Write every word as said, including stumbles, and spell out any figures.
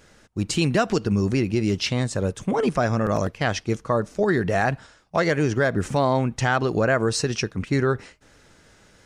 We teamed up with the movie to give you a chance at a twenty-five hundred dollars cash gift card for your dad. All you got to do is grab your phone, tablet, whatever, sit at your computer,